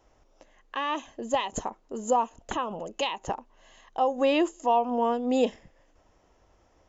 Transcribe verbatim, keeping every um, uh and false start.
I, that, the, Tom, get away from me.